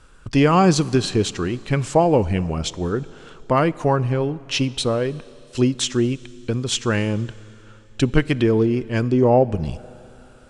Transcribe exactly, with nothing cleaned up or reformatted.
The eyes of this history can follow him westward by Cornhill, Cheapside, Fleet Street and the Strand, to Piccadilly and the Albany.